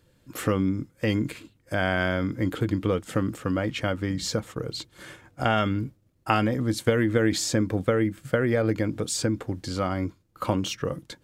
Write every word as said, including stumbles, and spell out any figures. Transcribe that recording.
from ink, um, including blood from, from H I V sufferers. Um, and it was very, very simple, very, very elegant but simple design construct.